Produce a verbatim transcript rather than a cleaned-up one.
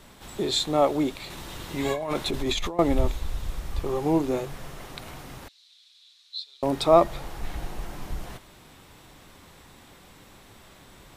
is not weak. You want it to be strong enough to remove that. Set it on top.